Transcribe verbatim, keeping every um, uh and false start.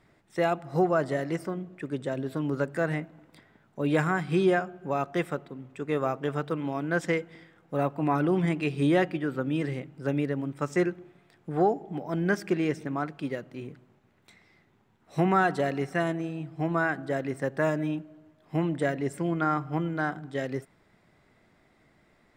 से आप हुवा जालिसुन चूँकि जालिसुन मुज़क्कर है, और यहाँ हिया वाक़िफ़तुन चूँकि वाक़िफ़तुन मुअन्नस है, और आपको मालूम है कि हिया की जो ज़मीर है ज़मीर मुनफ़सिल वो मुअन्नस के लिए इस्तेमाल की जाती है। हुमा जालिसानी, हुमा जालिसतानी, हुम जालिसूना, हुन्ना जालिस